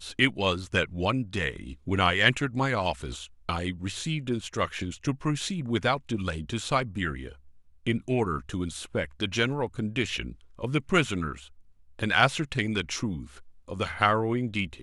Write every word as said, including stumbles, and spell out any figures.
It was that one day, when I entered my office, I received instructions to proceed without delay to Siberia in order to inspect the general condition of the prisoners and ascertain the truth of the harrowing details.